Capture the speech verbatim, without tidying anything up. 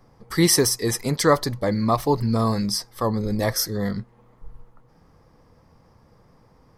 The priestess is interrupted by muffled moans from the next room.